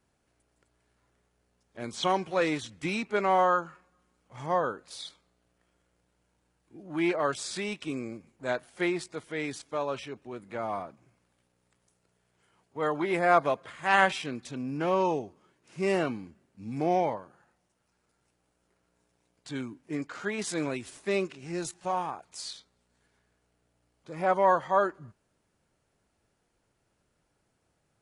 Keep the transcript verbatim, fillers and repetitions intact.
And someplace deep in our hearts, we are seeking that face-to-face fellowship with God, where we have a passion to know Him more, to increasingly think His thoughts, to have our heart